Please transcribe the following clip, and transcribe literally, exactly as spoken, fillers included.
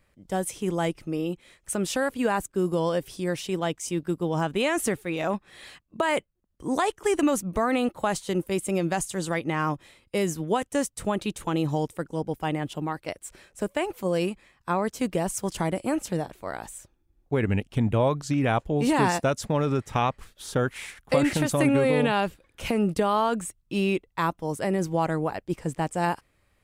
does he like me? Because I'm sure if you ask Google if he or she likes you, Google will have the answer for you. But likely the most burning question facing investors right now is, what does twenty twenty hold for global financial markets? So thankfully, our two guests will try to answer that for us. Wait a minute. Can dogs eat apples? Yeah. That's one of the top search questions on Google. Interestingly enough, can dogs eat apples? And is water wet? Because that's a